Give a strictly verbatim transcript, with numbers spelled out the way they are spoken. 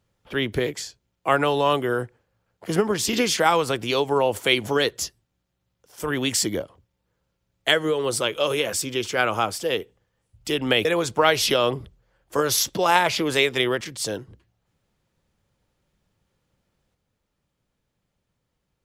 three picks are no longer – because remember, C J Stroud was like the overall favorite three weeks ago. Everyone was like, oh, yeah, C J Stroud, Ohio State. Didn't make it. Then it was Bryce Young. For a splash, it was Anthony Richardson.